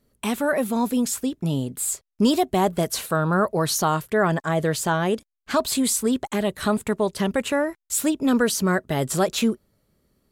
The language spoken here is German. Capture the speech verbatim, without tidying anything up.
Ever-evolving sleep needs. Need a bed that's firmer or softer on either side? Helps you sleep at a comfortable temperature? Sleep Number Smart Beds let you